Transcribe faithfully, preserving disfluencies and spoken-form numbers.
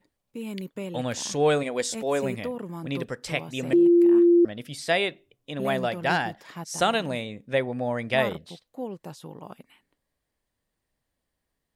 almost soiling it. We're spoiling it. We need to protect the American. If you say it in a way like that, suddenly they were more engaged.